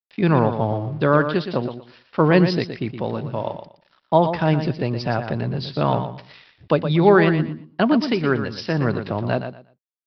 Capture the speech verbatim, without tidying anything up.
funeral home. There are just a, forensic people involved. All kinds of things happen in this film. But you're in, I wouldn't say you're in the center of the film. That